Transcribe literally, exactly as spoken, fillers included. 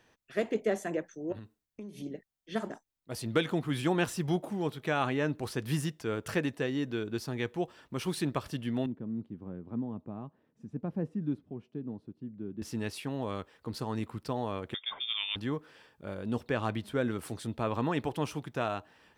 répéter à Singapour, mmh. une ville, jardin. Bah, c'est une belle conclusion. Merci beaucoup, en tout cas, Ariane, pour cette visite euh, très détaillée de, de Singapour. Moi, je trouve que c'est une partie du monde quand même qui est vra- vraiment à part. C'est, c'est pas facile de se projeter dans ce type de destination, euh, comme ça, en écoutant euh, quelque chose de radio. Euh, nos repères habituels ne fonctionnent pas vraiment. Et pourtant, je trouve que tu as